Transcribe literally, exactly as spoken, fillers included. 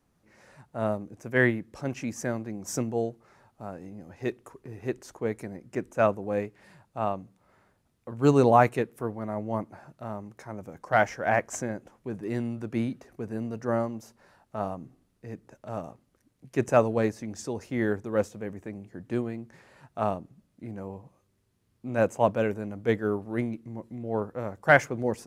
Um, it's a very punchy sounding cymbal. Uh, you know, hit it hits quick and it gets out of the way. Um, I really like it for when I want um, kind of a crasher accent within the beat, within the drums. Um, it uh, gets out of the way so you can still hear the rest of everything you're doing. Um, you know, and that's a lot better than a bigger ring, more uh, crash with more